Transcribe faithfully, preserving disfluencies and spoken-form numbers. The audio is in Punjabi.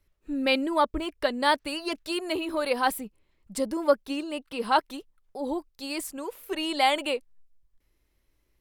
ਮੈਨੂੰ ਆਪਣੇ ਕੰਨਾਂ 'ਤੇ ਯਕੀਨ ਨਹੀਂ ਹੋ ਰਿਹਾ ਸੀ ਜਦੋਂ ਵਕੀਲ ਨੇ ਕਿਹਾ ਕੀ ਉਹ ਕੇਸ ਨੂੰ ਫ੍ਰੀ ਲੈਣਗੇ!